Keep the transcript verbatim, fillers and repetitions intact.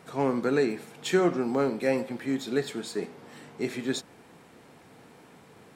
common belief, children won't gain computer literacy if you just